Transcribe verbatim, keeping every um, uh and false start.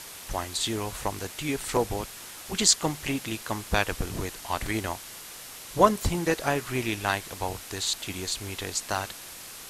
point zero from the D F robot, which is completely compatible with Arduino. One thing that I really like about this T D S meter is that